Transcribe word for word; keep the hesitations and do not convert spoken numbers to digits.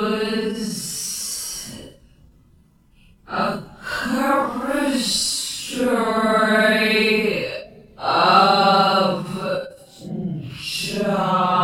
was a cover story of John.